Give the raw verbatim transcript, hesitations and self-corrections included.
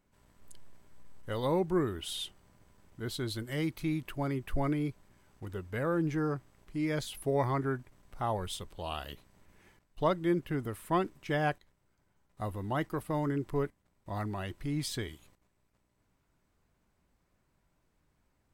Hello, Bruce. This is an A T twenty twenty with a Behringer P S four hundred power supply, plugged into the front jack of a microphone input on my P C.